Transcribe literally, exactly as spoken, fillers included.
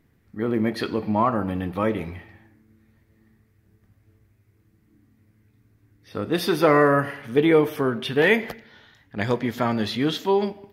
Really makes it look modern and inviting. So this is our video for today, and I hope you found this useful.